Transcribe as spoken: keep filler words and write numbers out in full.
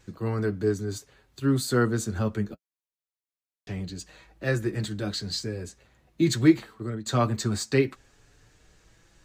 growing their business through service and helping changes. As the introduction says, each week we're going to be talking to a state